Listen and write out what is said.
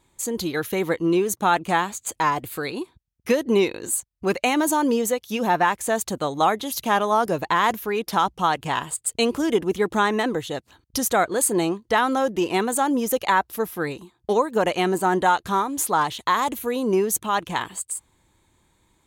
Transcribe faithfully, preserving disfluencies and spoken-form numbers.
Listen to your favorite news podcasts ad-free? Good news. With Amazon Music, you have access to the largest catalog of ad-free top podcasts included with your Prime membership. To start listening, download the Amazon Music app for free or go to amazon.com slash ad-free news podcasts.